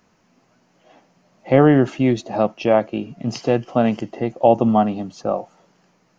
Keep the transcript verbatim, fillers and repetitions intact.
Harry refused to help Jackie, instead planning to take all the money himself.